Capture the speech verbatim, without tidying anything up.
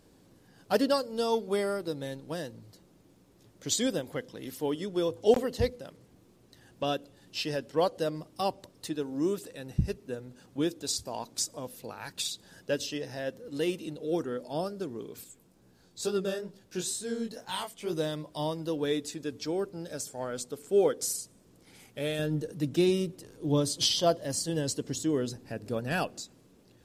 I do not know where the men went. Pursue them quickly, for you will overtake them. But she had brought them up to the roof and hid them with the stalks of flax that she had laid in order on the roof. So the men pursued after them on the way to the Jordan as far as the forts. And the gate was shut as soon as the pursuers had gone out.